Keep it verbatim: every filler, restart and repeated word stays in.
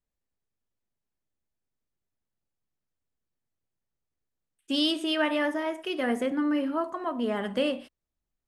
Sí, sí, variado, sabes que yo a veces no me dejo como guiar de